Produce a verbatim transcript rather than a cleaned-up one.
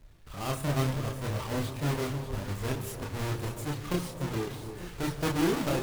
Straßenrand oder vor der Haustüre, bei Gesetz, beholt sich kostenlos. Das Problem bei